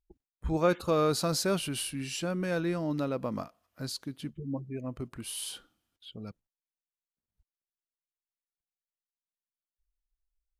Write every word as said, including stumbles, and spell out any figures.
Pour être euh, sincère, je suis jamais allé en Alabama. Est-ce que tu peux m'en dire un peu plus sur la...